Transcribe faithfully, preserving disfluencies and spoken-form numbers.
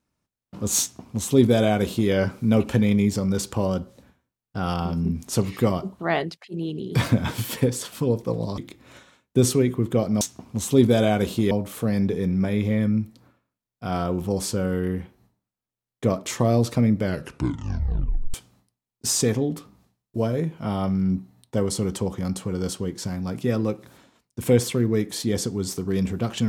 let's let's leave that out of here. No paninis on this pod. Um, so we've got brand panini. Festival of the Lost. This week we've got, let's leave that out of here, Old Friend in Mayhem. Uh, we've also got Trials coming back, but settled way. Um, they were sort of talking on Twitter this week saying like, yeah, look, the first three weeks, yes, it was the reintroduction